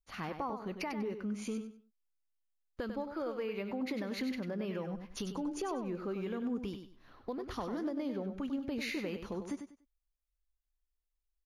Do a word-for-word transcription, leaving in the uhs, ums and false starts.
财报和战略更新。本播客为人工智能生成的内容仅供教育和娱乐目的，我们讨论的内容不应被视为投资。